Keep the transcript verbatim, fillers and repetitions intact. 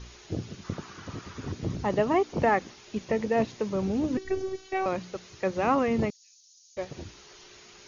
А давай так, и тогда, чтобы музыка звучала, чтоб сказала иногда.